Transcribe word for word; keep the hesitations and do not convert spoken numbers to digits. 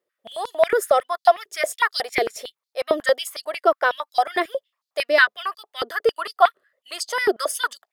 ମୁଁ ମୋର ସର୍ବୋତ୍ତମ ଚେଷ୍ଟା କରିଚାଲିଛି, ଏବଂ ଯଦି ସେଗୁଡ଼ିକ କାମ କରୁନାହିଁ, ତେବେ ଆପଣଙ୍କ ପଦ୍ଧତିଗୁଡ଼ିକ ନିଶ୍ଚୟ ଦୋଷଯୁକ୍ତ।